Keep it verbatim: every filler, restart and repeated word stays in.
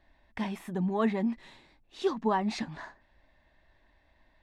该死的魔人又不安生了。